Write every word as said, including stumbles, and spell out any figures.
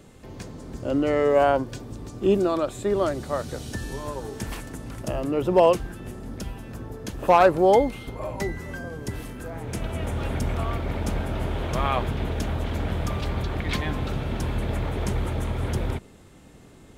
and they're um, eating on a sea lion carcass. Whoa. And there's about five wolves. Whoa. Wow.